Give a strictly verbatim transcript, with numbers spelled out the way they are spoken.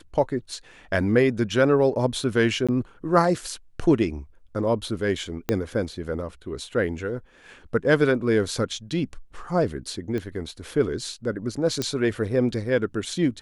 pockets and made the general observation, "Rife's pudding," an observation inoffensive enough to a stranger, but evidently of such deep private significance to Phyllis that it was necessary for him to head a pursuit